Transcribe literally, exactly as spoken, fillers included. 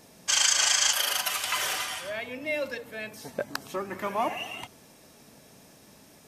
Yeah, you nailed it, Vince. Starting to come up?